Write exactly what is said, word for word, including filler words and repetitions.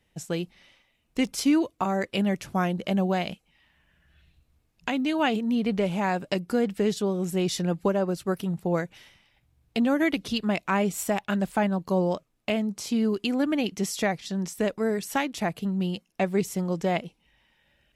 The two are intertwined in a way. I knew I needed to have a good visualization of what I was working for in order to keep my eyes set on the final goal and to eliminate distractions that were sidetracking me every single day.